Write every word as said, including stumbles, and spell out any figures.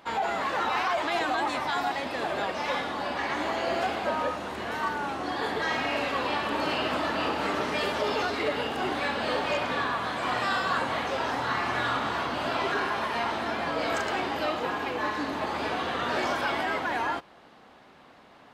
ไม่เอาเรื่องนี้ข้าก็ได้เจอเรา